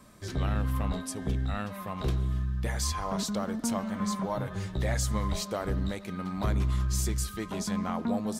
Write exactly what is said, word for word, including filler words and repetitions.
Learn from them till we earn from them. That's how I started talking this water. That's when we started making the money. Six figures and not one was